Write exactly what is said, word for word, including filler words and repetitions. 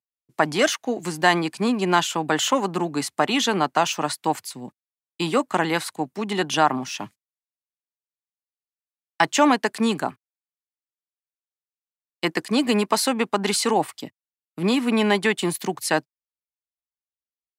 поддержку в издании книги нашего большого друга из Парижа Наташу Ростовцеву и ее королевского пуделя Джармуша. О чем эта книга? Эта книга не пособие по дрессировке. В ней вы не найдете инструкции